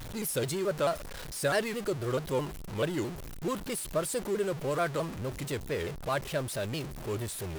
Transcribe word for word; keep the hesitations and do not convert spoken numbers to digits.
ఈ సజీవత, శారీరక దృఢత్వం మరియు పూర్తి స్పర్శ కూడిన పోరాటం నొక్కి చెప్పే పాఠ్యాంశాన్ని బోధిస్తుంది.